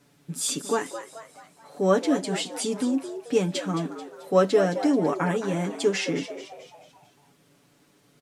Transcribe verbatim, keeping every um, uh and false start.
奇怪，活着就是基督，变成活着对我而言就是